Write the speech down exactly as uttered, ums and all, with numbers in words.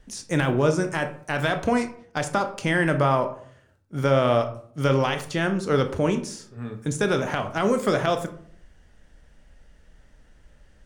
And I wasn't at, at that point, I stopped caring about the the life gems or the points mm-hmm. instead of the health. I went for the health